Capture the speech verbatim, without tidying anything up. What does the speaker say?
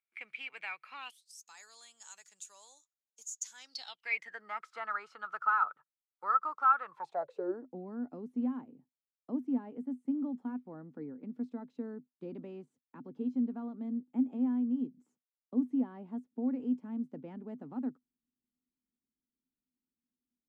compete without costs spiraling out of control, it's time to upgrade to the next generation of the cloud. Oracle Cloud Infrastructure, or O C I. O C I is a single platform for your infrastructure, database, application development, and A I needs. O C I has four to eight times the bandwidth of other